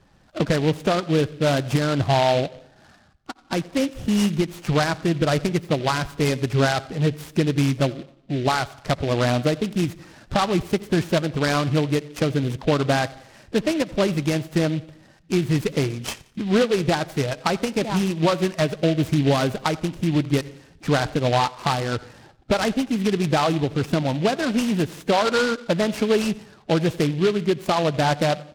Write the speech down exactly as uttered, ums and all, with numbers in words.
Okay, we'll start with uh, Jaren Hall. I think he gets drafted, but I think it's the last day of the draft, and it's going to be the last couple of rounds. I think he's probably sixth or seventh round. He'll get chosen as a quarterback. The thing that plays against him is his age. Really, that's it. I think if yeah. he wasn't as old as he was, I think he would get drafted a lot higher. But I think he's going to be valuable for someone. Whether he's a starter eventually or just a really good solid backup,